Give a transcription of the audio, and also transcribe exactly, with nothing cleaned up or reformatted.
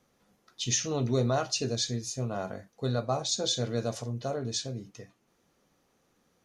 Ci sono due marce da selezionare, quella bassa serve ad affrontare le salite.